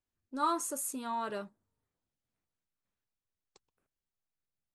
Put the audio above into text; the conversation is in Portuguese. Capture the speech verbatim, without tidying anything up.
Nossa Senhora.